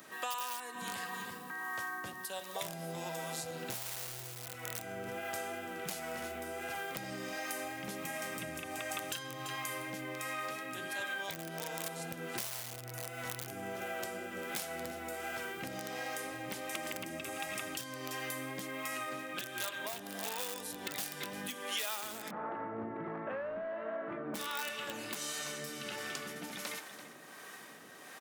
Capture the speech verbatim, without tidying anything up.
Bagni, metamorfose.